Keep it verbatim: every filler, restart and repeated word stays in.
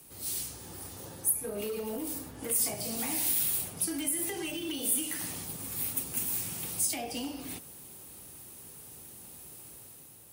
Slowly remove the stretching mat. So this is the very basic stretching.